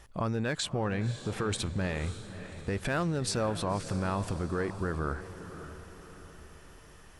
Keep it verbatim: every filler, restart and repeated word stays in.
On the next morning, the first of May, they found themselves off the mouth of a great river.